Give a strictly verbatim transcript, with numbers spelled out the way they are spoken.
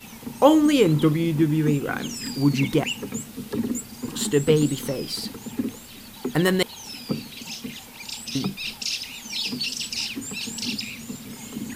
Only in W W E, right, would you get just a baby face. And then they...